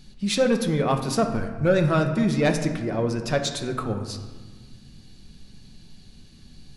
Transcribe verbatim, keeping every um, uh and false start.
He showed it to me after supper, knowing how enthusiastically I was attached to the cause.